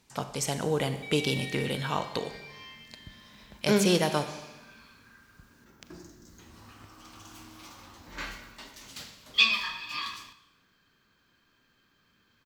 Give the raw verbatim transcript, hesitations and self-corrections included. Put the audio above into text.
otti sen uuden bikinityylin haltuun. Et mm. siitä tot...